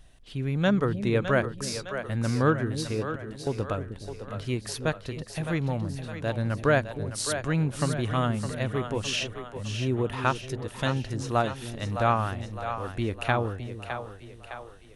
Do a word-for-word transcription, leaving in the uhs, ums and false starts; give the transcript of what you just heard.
He remembered the abreks and the murders he had told about, and he expected every moment that an abrek would spring from behind every bush, and he would have to defend his life and die, or be a coward.